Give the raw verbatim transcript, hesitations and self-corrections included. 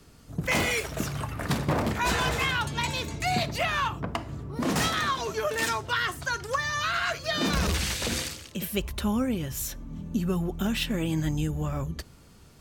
Feet! Come on now, let me feed you! No, you little bastard, where are you? If victorious, you will usher in a new world.